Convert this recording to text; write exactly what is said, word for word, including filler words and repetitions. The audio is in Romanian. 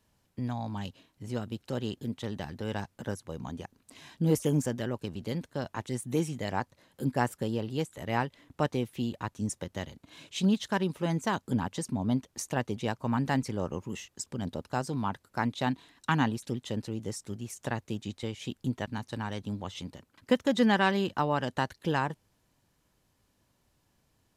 nouă mai, ziua victoriei în cel de-al doilea război mondial. Nu este însă deloc evident că acest deziderat, în caz că el este real, poate fi atins pe teren și nici că ar influența în acest moment strategia comandanților ruși, spune în tot cazul Marc Cancian, analistul Centrului de Studii Strategice și Internaționale din Washington. Cred că generalii au arătat clar